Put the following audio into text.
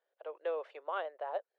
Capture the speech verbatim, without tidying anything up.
I don't know if you mind that.